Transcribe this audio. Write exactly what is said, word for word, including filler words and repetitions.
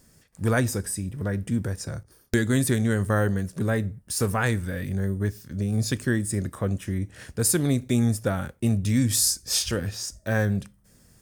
Will I succeed? Will I do better? We're going to a new environment. Will I survive there? You know, with the insecurity in the country, there's so many things that induce stress. And